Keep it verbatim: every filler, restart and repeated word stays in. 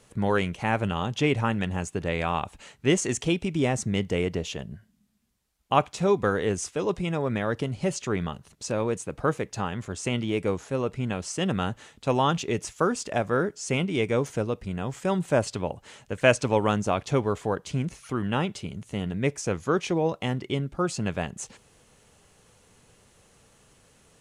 Maureen Kavanaugh, Jade Hindman has the day off. This is K P B S Midday Edition. October is Filipino-American History Month, so it's the perfect time for San Diego Filipino Cinema to launch its first ever San Diego Filipino Film Festival. The festival runs October fourteenth through nineteenth in a mix of virtual and in-person events.